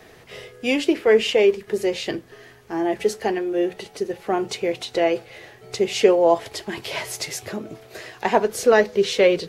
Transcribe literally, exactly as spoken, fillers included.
usually for a shady position, and I've just kind of moved it to the front here today to show off to my guest who's coming. I have it slightly shaded